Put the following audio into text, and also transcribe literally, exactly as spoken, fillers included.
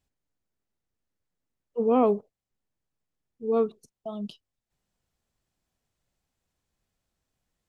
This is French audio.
Waouh, waouh, c'est dingue.